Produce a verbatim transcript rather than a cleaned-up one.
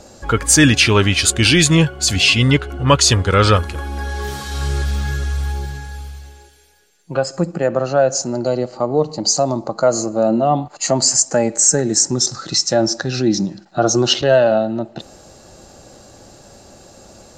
Как цели человеческой жизни священник Максим Горожанкин. Господь преображается на горе Фавор, тем самым показывая нам, в чем состоит цель и смысл христианской жизни. Размышляя над